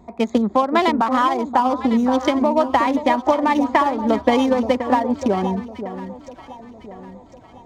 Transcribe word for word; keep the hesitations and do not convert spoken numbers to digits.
que se informe a la Embajada de Estados Unidos en Bogotá y sean formalizados los pedidos de extradición.